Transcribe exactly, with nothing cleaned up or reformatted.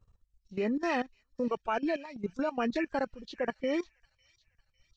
என்ன உங்க பல்லெல்லாம் இவ்வளவு மஞ்சள் கரை பிடிச்சு கிடக்கு?